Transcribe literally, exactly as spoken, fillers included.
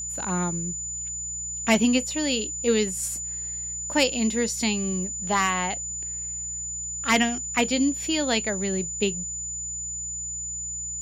Um, I think it's really, it was quite interesting that I don't, I didn't feel like a really big